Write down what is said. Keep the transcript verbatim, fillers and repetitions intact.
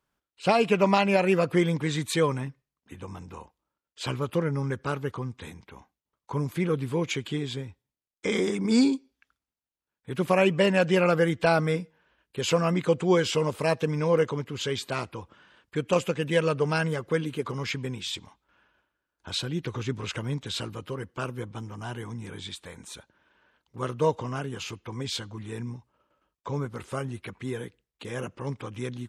«Sai che domani arriva qui l'Inquisizione?» gli domandò. Salvatore non ne parve contento. Con un filo di voce chiese: «E mi? E tu farai bene a dire la verità a me, che sono amico tuo e sono frate minore come tu sei stato, piuttosto che dirla domani a quelli che conosci benissimo». Assalito così bruscamente, Salvatore parve abbandonare ogni resistenza. Guardò con aria sottomessa Guglielmo, come per fargli capire che era pronto a dirgli